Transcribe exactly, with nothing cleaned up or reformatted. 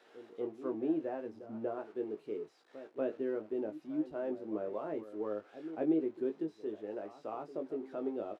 And for me, that has not been the case. But there have been a few times in my life where I made a good decision. I saw something coming up,